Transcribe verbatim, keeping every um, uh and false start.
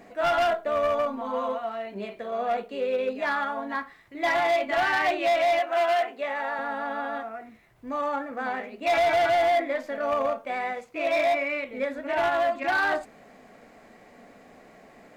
Котому не токи явна, лайдає варгян. Мон варгелес ропте спелес грауджас.